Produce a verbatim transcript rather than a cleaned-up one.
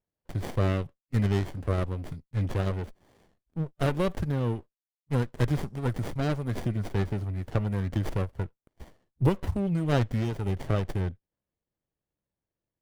to solve innovation problems and, and challenges. I'd love to know, you know, I just like the smiles on the students' faces when you come in there and you do stuff, but what cool new ideas are they trying to